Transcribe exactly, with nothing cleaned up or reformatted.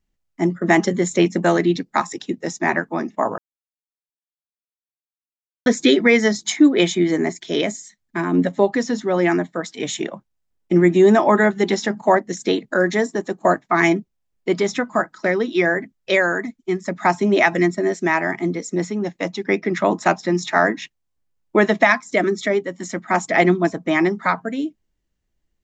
and prevented the state's ability to prosecute this matter going forward. The state raises two issues in this case. Um, the focus is really on the first issue. In reviewing the order of the district court, the state urges that the court find the district court clearly erred, erred in suppressing the evidence in this matter and dismissing the fifth degree controlled substance charge, where the facts demonstrate that the suppressed item was abandoned property,